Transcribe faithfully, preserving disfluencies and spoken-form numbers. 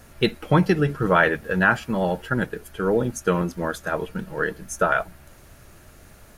It pointedly provided a national alternative to Rolling Stone's more establishment-oriented style.